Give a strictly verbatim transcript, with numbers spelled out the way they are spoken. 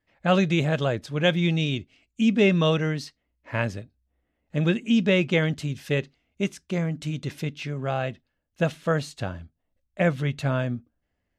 L E D headlights, whatever you need, eBay Motors has it. And with eBay Guaranteed Fit, it's guaranteed to fit your ride the first time, every time,